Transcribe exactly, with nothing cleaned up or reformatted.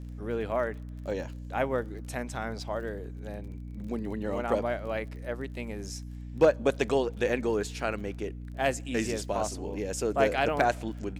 really hard. Oh yeah. I work ten times harder than when when you're when on prep. I'm, like everything is. But but the goal, the end goal is trying to make it as easy, easy as, as possible. possible. Yeah. So like the, I the don't, path would